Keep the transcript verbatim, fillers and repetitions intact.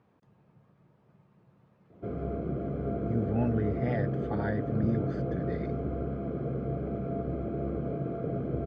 You've only had five meals today.